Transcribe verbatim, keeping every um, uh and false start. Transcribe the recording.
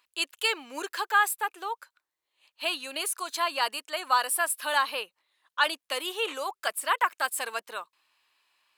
इतके मूर्ख का असतात लोक? हे युनेस्कोच्या यादीतले वारसा स्थळ आहे आणि तरीही लोक कचरा टाकतात सर्वत्र.